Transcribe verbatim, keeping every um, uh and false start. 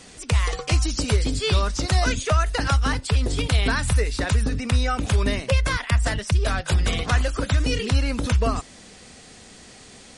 ای چی چیه؟ چی چی؟ دارچینه؟ اون شورت آقا چینچینه. بسته شبی زودی میام خونه. ببر عسل و سیاه دونه. حالا کجا میری؟ میریم تو با